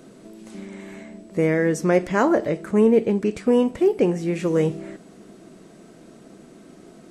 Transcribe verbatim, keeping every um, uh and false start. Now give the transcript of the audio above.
There's my palette. I clean it in between paintings usually.